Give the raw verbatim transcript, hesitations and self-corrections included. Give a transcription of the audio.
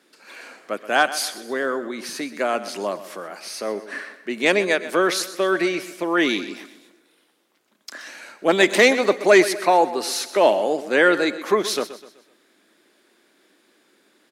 But that's where we see God's love for us. So beginning at verse thirty-three. When they came to the place called the Skull, there they crucified